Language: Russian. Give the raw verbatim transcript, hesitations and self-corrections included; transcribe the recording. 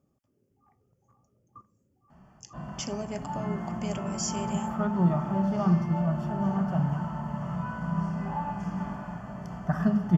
Человек-паук, первая серия. 그래도 한 시간, 두 시간 출근하지 않냐? 딱 한 대